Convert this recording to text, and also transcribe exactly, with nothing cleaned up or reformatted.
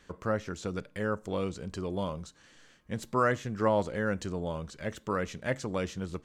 pressure so that air flows into the lungs. Inspiration draws air into the lungs. Expiration, exhalation is the